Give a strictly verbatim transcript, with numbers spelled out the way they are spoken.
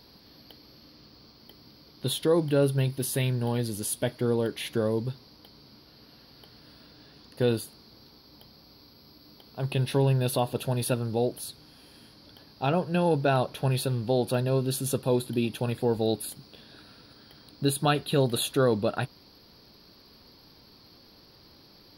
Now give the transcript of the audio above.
The strobe does make the same noise as a Spectre Alert strobe, because I'm controlling this off of twenty-seven volts. I don't know about twenty-seven volts. I know this is supposed to be twenty-four volts. This might kill the strobe, but I